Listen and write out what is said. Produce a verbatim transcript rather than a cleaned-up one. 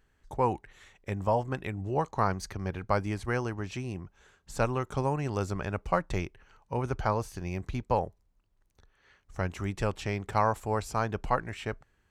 Quote, involvement in war crimes committed by the Israeli regime, settler colonialism, and apartheid over the Palestinian people. French retail chain Carrefour signed a partnership